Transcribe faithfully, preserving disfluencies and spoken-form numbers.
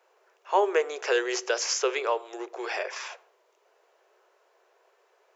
How many calories does a serving of muruku have?